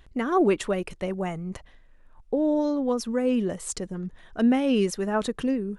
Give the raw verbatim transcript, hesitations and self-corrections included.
Now which way could they wend? All was rayless to them, a maze without a clue.